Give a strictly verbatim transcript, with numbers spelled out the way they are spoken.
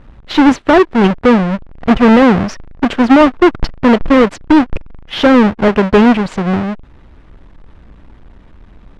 She was frightfully thin, and her nose, which was more hooked than a parrot's beak, shone like a danger signal.